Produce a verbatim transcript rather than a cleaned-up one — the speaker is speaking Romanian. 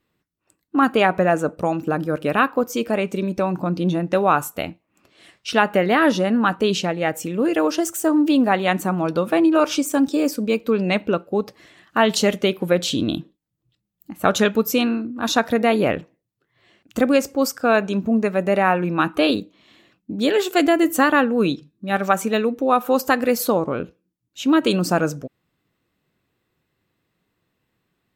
Matei apelează prompt la Gheorghe Racoții, care îi trimite un contingent de oaste. Și la Teleajen, Matei și aliații lui reușesc să învingă alianța moldovenilor și să încheie subiectul neplăcut al certei cu vecinii. Sau cel puțin așa credea el. Trebuie spus că, din punct de vedere al lui Matei, el își vedea de țara lui, iar Vasile Lupu a fost agresorul și Matei nu s-a răzbunat.